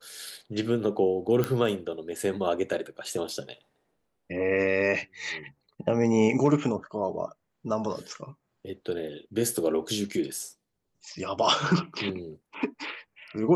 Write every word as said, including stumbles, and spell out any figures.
自分のこう、ゴルフマインドの目線も上げたりとかしてましたね。ええ。うん。ちなみに、ゴルフのスコアは何ぼなんですか？えっとね、ベストがろくじゅうきゅうです。やば。うん。すご